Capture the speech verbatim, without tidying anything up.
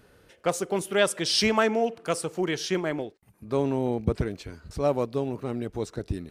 ca să construiască și mai mult, ca să fure și mai mult. Domnul Bătrâncea, slavă Domnului că n-am nepoți ca tine.